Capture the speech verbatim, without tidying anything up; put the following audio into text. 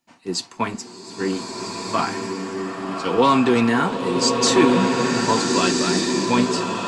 is zero point three five. So all I'm doing now is two multiplied by zero point